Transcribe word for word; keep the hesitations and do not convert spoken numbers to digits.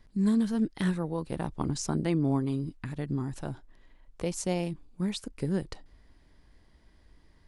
None of them ever will get up on a Sunday morning, added Martha. They say, where's the good?